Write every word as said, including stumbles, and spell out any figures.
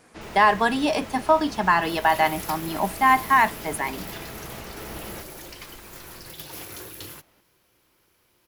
درباره اتفاقی که برای بدنتان میافتد حرف بزنید.